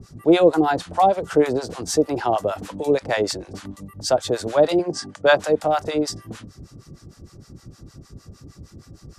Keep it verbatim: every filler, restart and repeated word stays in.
We organise private cruises on Sydney Harbour for all occasions, such as weddings, birthday parties,